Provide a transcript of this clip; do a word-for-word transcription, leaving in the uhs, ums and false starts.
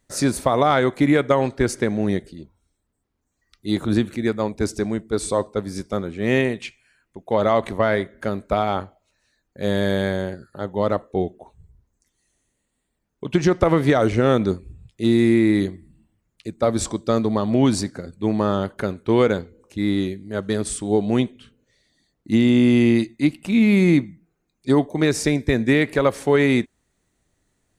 Preciso falar, eu queria dar um testemunho aqui. E, inclusive, queria dar um testemunho para o pessoal que está visitando a gente, para o coral que vai cantar é, agora há pouco. Outro dia eu estava viajando e estava escutando uma música de uma cantora que me abençoou muito e, e que eu comecei a entender que ela foi